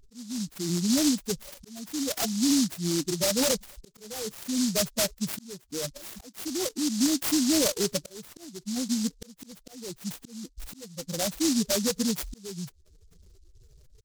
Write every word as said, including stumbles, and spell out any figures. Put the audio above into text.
Провинции невиновности выносили обвинительные приговоры, покрывая все недостатки следствия. Отчего и для чего это происходит, можно ли противостоять системе псевдоправосудия, пойдет речь сегодня.